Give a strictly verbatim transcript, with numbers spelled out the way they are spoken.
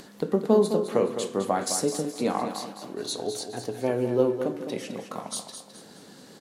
The proposed approach provides state-of-the-art results at a very low computational cost.